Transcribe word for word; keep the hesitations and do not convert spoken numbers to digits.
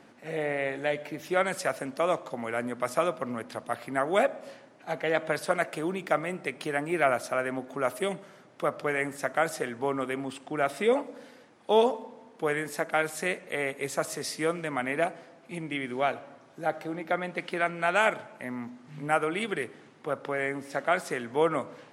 Eh, las inscripciones se hacen todos, como el año pasado, por nuestra página web. Aquellas personas que únicamente quieran ir a la sala de musculación, pues pueden sacarse el bono de musculación o pueden sacarse eh, esa sesión de manera individual. Las que únicamente quieran nadar en nado libre, pues pueden sacarse el bono